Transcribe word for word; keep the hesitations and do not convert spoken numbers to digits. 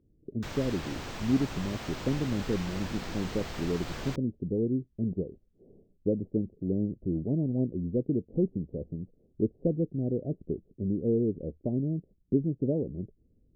In strategy, you need to master fundamental management concepts related to company stability and growth. Registering to learn through one-on-one executive coaching sessions with subject matter experts in the areas of finance, business development,